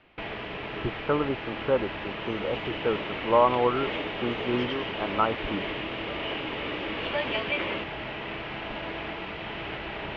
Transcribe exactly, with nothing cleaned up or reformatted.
His television credits include episodes of Law and Order, Street Legal, and Night People.